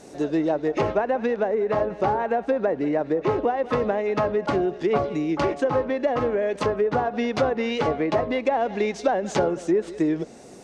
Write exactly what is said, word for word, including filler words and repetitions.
Father fi mine and father fi money, and me wife fi mine and me two picnic. So me be done work, so me my body. Every night me got bleach man sound system.